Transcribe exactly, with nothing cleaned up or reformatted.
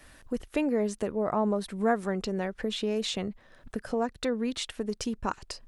With fingers that were almost reverent in their appreciation, the collector reached for the teapot,